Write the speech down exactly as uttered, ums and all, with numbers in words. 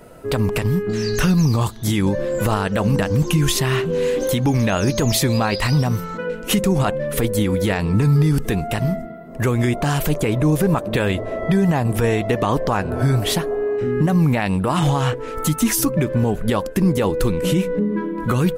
Trăm cánh thơm ngọt dịu và đỏng đảnh kiêu sa chỉ bung nở trong sương mai tháng năm. Khi thu hoạch phải dịu dàng nâng niu từng cánh, rồi người ta phải chạy đua với mặt trời đưa nàng về để bảo toàn hương sắc. Năm ngàn đóa hoa chỉ chiết xuất được một giọt tinh dầu thuần khiết, gói